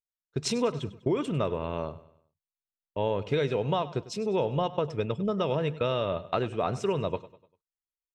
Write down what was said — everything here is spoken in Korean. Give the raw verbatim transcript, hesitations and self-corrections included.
그 친구한테 좀 보여줬나 봐. 어, 걔가 이제 엄마, 그 친구가 엄마 아빠한테 맨날 혼난다고 하니까 아들 좀 안쓰러웠나 봐.